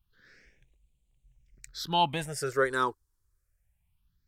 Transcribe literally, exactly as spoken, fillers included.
Small businesses right now